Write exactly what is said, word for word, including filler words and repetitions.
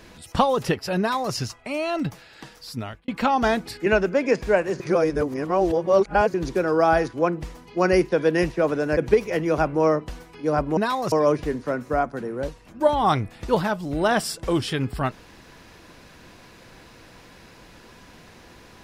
politics, analysis, and snarky comment. You know, the biggest threat is joy that you know, Wisconsin's going to rise one one eighth of an inch over the next big, and you'll have more. You'll have more, analysis. more oceanfront property, right? Wrong. You'll have less oceanfront